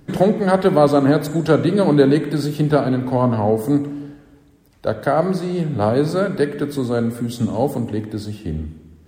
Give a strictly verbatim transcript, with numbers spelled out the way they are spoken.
getrunken hatte, war sein Herz guter Dinge und er legte sich hinter einen Kornhaufen. Da kam sie leise, deckte zu seinen Füßen auf und legte sich hin.